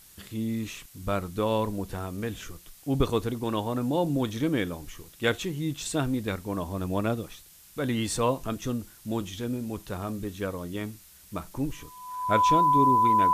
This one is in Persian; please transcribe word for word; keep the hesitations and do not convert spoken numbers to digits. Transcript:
خیش بردار متحمل شد. او به خاطر گناهان ما مجرم اعلام شد، گرچه هیچ سهمی در گناهان ما نداشت. ولی عیسی همچون مجرم متهم به جرایم محکوم شد، هرچند دروغی نگفت.